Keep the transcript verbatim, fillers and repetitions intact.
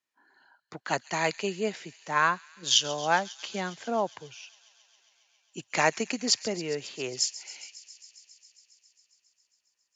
που κατάκαιγε φυτά, ζώα και ανθρώπους. Οι κάτοικοι της περιοχής